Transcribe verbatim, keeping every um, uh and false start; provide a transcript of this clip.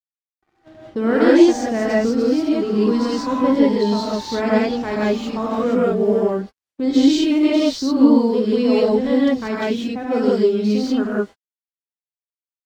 The early success associated with this competence of writing Tai Chi found her reward. When she finished school, we opened a Tai Chi pavilion using her